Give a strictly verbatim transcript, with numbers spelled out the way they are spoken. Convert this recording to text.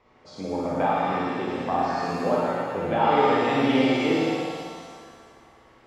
more about the process and what the value of an N D A is.